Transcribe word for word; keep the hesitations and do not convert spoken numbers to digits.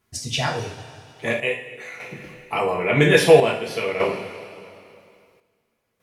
to chat with you. It, it, I love it. I mean, this whole episode, I